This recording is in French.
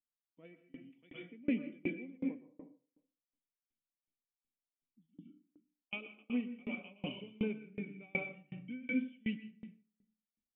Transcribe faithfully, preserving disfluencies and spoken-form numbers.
Croyez-moi, il voulait dévoler, quoi. Alors, oui, alors, j'enlève les habits de suite.